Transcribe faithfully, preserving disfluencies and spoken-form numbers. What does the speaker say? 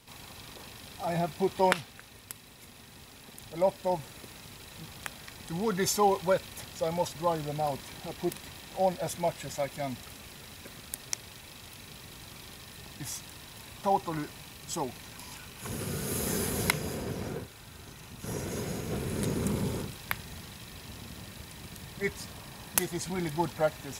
I have put on a lot of, the wood is so wet, so I must dry them out. I put on as much as I can. It's totally soaked. It's, this is really good practice.